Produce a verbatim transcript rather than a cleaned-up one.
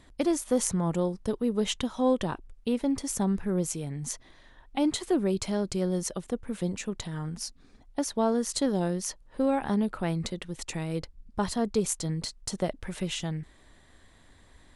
It is this model that we wish to hold up even to some Parisians, and to the retail dealers of the provincial towns, as well as to those who are unacquainted with trade, but are destined to that profession.